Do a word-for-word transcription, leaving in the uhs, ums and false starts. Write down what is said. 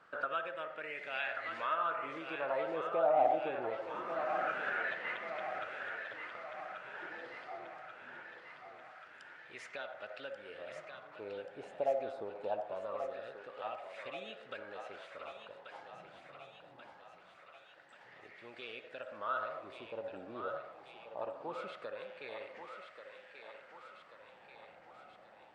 तबा के तौर पर ये कहा है माँ और बीवी की लड़ाई में इसके अलावा आगे कोई नहीं है। इसका मतलब ये है कि इस तरह की सूरत हाल पैदा हो जाए तो आप शरीक बनने से इश्तराक करें, क्योंकि एक तरफ माँ है दूसरी तरफ बीवी है, और कोशिश करें कि कोशिश करें कि